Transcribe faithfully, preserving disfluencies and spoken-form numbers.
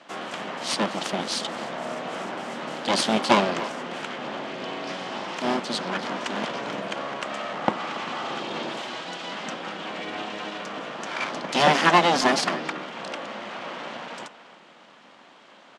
Second first. That's right there. That doesn't work like that. Yeah, how did it is this one?